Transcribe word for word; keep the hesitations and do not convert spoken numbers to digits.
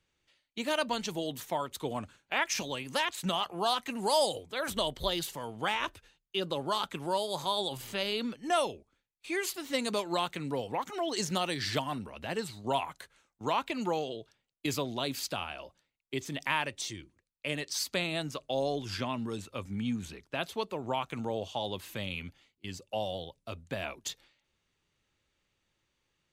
You got a bunch of old farts going, actually, that's not rock and roll. There's no place for rap in the Rock and Roll Hall of Fame. No. Here's the thing about rock and roll. Rock and roll is not a genre. That is rock. Rock and roll is a lifestyle. It's an attitude, and it spans all genres of music. That's what the Rock and Roll Hall of Fame is all about.